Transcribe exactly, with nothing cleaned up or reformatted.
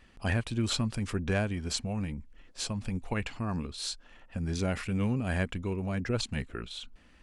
I had to do something for Daddy this morning, something quite harmless, and this afternoon I had to go to my dressmaker's.